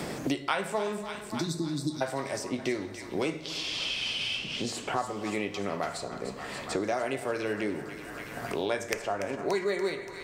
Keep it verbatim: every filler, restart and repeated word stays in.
The iPhone, this is the iPhone S E two, which is probably you need to know about something. So without any further ado, let's get started. Wait, wait, wait.